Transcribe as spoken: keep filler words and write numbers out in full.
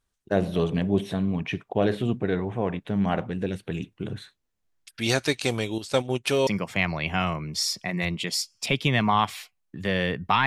Las dos me gustan mucho. ¿Y cuál es tu superhéroe favorito de Marvel de las películas? Fíjate que me gusta mucho single family homes and then just taking them off the buy